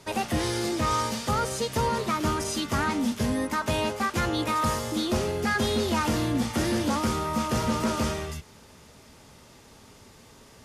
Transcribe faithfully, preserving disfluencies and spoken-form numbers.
で組んだ星空の下に浮かべた涙、みんな見合いに行くよ。